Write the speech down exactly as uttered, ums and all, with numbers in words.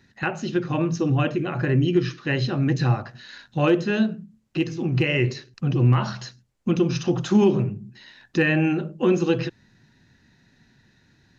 Herzlich willkommen zum heutigen Akademiegespräch am Mittag. Heute geht es um Geld und um Macht und um Strukturen. Denn unsere